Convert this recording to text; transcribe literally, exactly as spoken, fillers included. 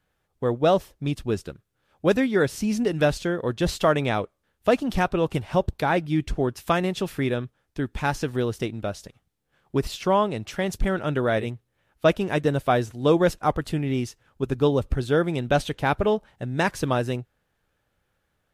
where wealth meets wisdom. Whether you're a seasoned investor or just starting out, Viking Capital can help guide you towards financial freedom through passive real estate investing. With strong and transparent underwriting, Viking identifies low-risk opportunities with the goal of preserving investor capital and maximizing